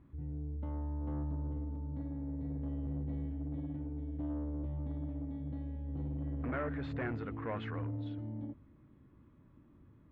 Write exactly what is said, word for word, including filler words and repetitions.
America stands at a crossroads.